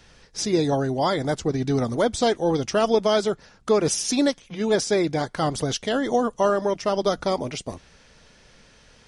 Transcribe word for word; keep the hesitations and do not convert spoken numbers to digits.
C A R A Y, and that's whether you do it on the website or with a travel advisor. Go to scenic u s a dot com slash carry or r m world travel dot com under sponsor.